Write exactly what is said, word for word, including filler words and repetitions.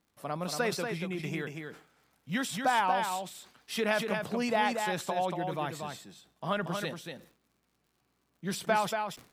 And I'm going to say so because you need to hear it. Your spouse should have complete access to all your devices. one hundred percent. Your spouse